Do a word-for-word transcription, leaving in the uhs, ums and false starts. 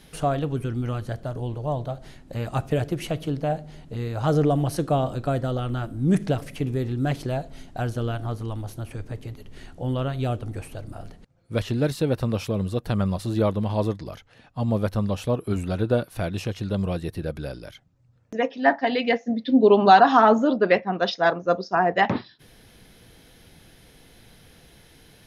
Sayılı bu cür müraciətlər olduğu halda e, operativ şəkildə e, hazırlanması qaydalarına mütləq fikir verilməklə ərizələrin hazırlanmasına söhbət gedir. Onlara yardım göstərməlidir. Vəkillər isə vətəndaşlarımıza təmənnasız yardıma hazırdılar. Amma vətəndaşlar özləri də fərdi şəkildə müraciət edə bilərlər. Vəkillər kollegiyasının bütün qurumları hazırdır vətəndaşlarımıza bu sahədə